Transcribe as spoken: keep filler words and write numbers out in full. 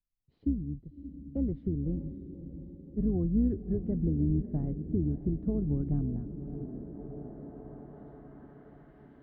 Fid eller killing. Rådjur brukar bli ungefär tio till tolv år gamla.